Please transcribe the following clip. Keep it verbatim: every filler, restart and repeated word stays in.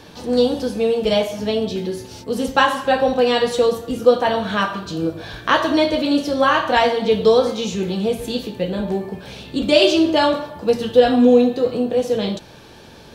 quinhentos mil ingressos vendidos. Os espaços para acompanhar os shows esgotaram rapidinho. A turnê teve início lá atrás, no dia doze de julho, em Recife, Pernambuco, e desde então, com uma estrutura muito impressionante.